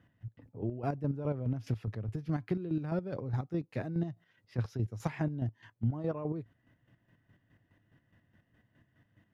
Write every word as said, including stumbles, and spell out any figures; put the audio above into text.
وآدم درايفر نفس الفكرة، تجمع كل هذا وتعطيك كأنه شخصيته. صح انه ما يراويك